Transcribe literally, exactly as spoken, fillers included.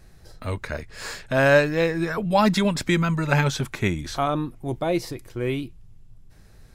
Okay. Uh, why do you want to be a member of the House of Keys? Um, well, basically,